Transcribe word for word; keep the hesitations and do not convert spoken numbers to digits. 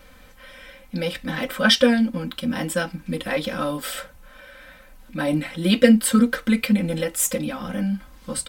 Ich möchte mir heute vorstellen und gemeinsam mit euch auf mein Leben zurückblicken in den letzten Jahren, was